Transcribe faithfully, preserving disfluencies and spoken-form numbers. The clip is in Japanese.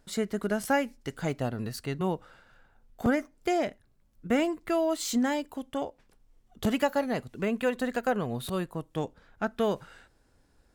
教えてくださいって書いてあるんですけど、これって勉強をしないこと、取り掛かれないこと、勉強に取り掛かるのが遅いこと、あと